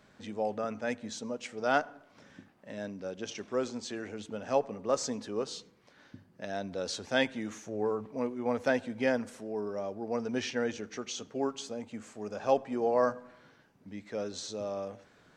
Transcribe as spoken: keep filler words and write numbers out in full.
As you've all done, thank you so much for that. And uh, just your presence here has been a help and a blessing to us. And uh, so thank you for, we want to thank you again for, uh, we're one of the missionaries your church supports. Thank you for the help you are, because uh,